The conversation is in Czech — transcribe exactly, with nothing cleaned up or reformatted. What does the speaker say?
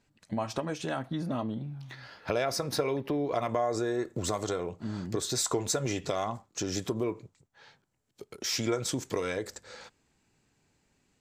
Máš tam ještě nějaký známý? Hele, já jsem celou tu anabázi uzavřel. Mm. Prostě s koncem Žita, protože Žito byl šílencův projekt,